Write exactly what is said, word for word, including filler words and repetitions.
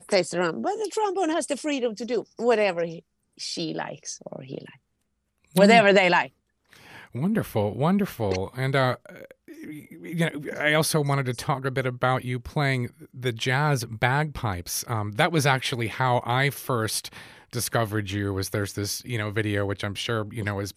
plays the drum. But the trombone has the freedom to do whatever he, she likes or he likes. Whatever mm. they like. Wonderful, wonderful. And uh, you know, I also wanted to talk a bit about you playing the jazz bagpipes. Um, that was actually how I first discovered you. Was there's this you know video which I'm sure you know is